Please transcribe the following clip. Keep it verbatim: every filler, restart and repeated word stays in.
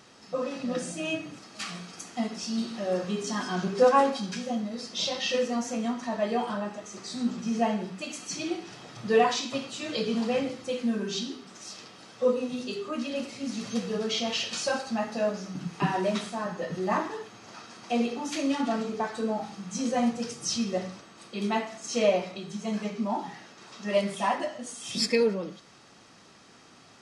Aurélie Mossé, euh, qui euh, détient un doctorat, est une designeuse, chercheuse et enseignante travaillant à l'intersection du design textile, de l'architecture et des nouvelles technologies. Aurélie est co-directrice du groupe de recherche Soft Matters à l'ENSAD Lab. Elle est enseignante dans les départements design textile et matière et design vêtements de l'ENSAD. Jusqu'à aujourd'hui.